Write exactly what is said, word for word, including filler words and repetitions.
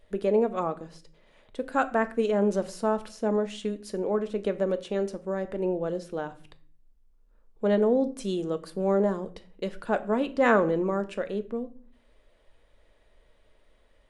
beginning of August, to cut back the ends of soft summer shoots in order to give them a chance of ripening what is left. When an old tea looks worn out, if cut right down in March or April,